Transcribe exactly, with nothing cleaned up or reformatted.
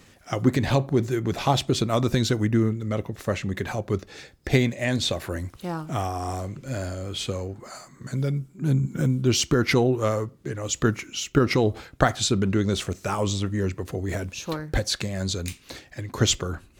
Uh, we can help with with hospice and other things that we do in the medical profession. We could help with pain and suffering. Yeah. Um, uh, so, um, and then and, and there's spiritual, uh, you know, spiritual spiritual practices have been doing this for thousands of years before we had sure. P E T scans and and CRISPR.